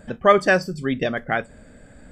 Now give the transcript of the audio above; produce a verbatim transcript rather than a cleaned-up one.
The protest with three Democrats